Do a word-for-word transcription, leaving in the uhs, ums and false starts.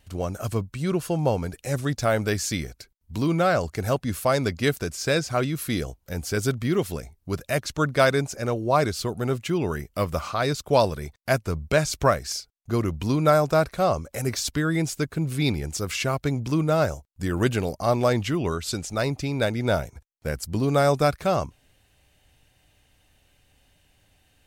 one of a beautiful moment every time they see it. Blue Nile can help you find the gift that says how you feel and says it beautifully, with expert guidance and a wide assortment of jewelry of the highest quality at the best price. Go to Blue Nile dot com and experience the convenience of shopping Blue Nile, the original online jeweler since nineteen ninety-nine. That's Blue Nile dot com.